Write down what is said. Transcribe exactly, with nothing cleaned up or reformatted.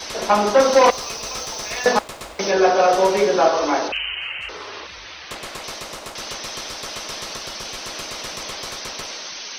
हम सबको अल्लाह ताला तौफीक अता फरमाए।